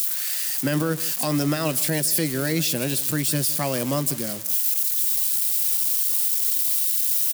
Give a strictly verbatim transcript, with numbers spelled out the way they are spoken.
Remember on the Mount of Transfiguration? I just preached this probably a month ago.